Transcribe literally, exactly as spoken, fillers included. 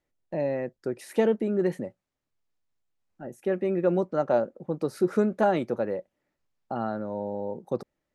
えっと、スキャルピングですね。はい、スキャルピングがもっとなんか、ほんと数分単位とかで、あの、こと